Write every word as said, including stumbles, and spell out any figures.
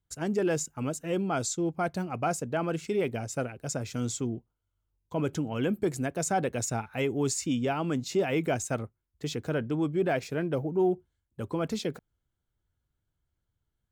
Angeles a matsayin masu fatan a ba su damar shirya gasar a ƙasashensu. Kwamitin Olympics na ƙasa da ƙasa I O C ya amince a yi gasar ta shekarar dubu biyu da ashirin da huɗu da kuma ta shekarar